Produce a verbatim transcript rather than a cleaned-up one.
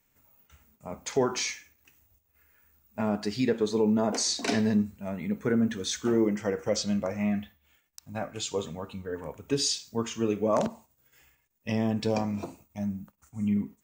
uh, torch uh, to heat up those little nuts, and then uh, you know, put them into a screw and try to press them in by hand. And that just wasn't working very well. But this works really well. And um, and when you